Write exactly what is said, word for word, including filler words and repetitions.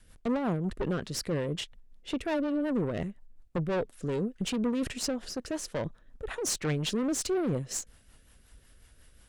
Alarmed, but not discouraged, she tried it another way. A bolt flew, and she believed herself successful, but how strangely mysterious!